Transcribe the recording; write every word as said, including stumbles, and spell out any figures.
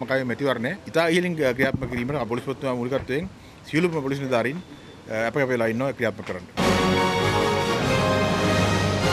මකයි මැතිවරණය ඉතා ඉහළින් ක්‍රියාත්මක කිරීමට පොලිස්පතිතුමා මූලිකත්වයෙන් සියලුම පොලිස් නිලධාරීන් අප අප වෙලා ඉන්නවා ක්‍රියාත්මක කරන්න.